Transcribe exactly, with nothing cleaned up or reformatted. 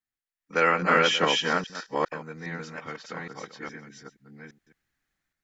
There are no shops, and the nearest post office is in the